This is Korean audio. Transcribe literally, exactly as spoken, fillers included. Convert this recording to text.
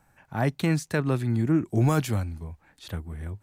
I Can't Stop Loving You를 오마주한 것이라고 해요.